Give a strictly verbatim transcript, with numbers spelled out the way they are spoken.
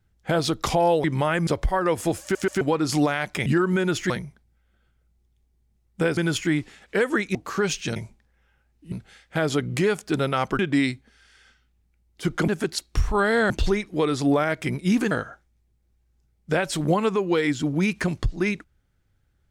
has a call. Mine's a part of fulfilling what is lacking. Your ministry, that ministry, every Christian has a gift and an opportunity to, if it's prayer, complete what is lacking, even prayer. That's one of the ways we complete